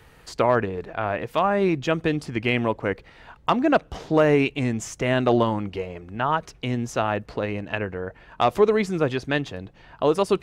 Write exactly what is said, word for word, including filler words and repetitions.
started. Uh, if I jump into the game real quick, I'm going to play in standalone game, not inside play in editor, uh, for the reasons I just mentioned. Uh, let's also